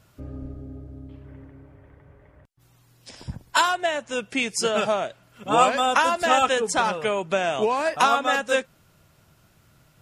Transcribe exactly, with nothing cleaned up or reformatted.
I'm at the Pizza Hut. I'm at the, I'm Taco, at the Taco Bell. Bell. What? I'm, I'm at, at the...